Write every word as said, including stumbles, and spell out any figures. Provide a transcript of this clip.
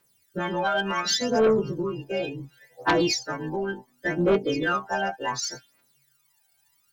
L'anual marxa de l'orgull gai a Istanbul també té lloc a la plaça.